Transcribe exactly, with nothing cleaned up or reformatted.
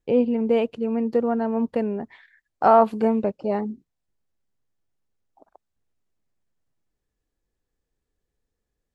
ايه اللي مضايقك اليومين دول وانا ممكن اقف جنبك يعني.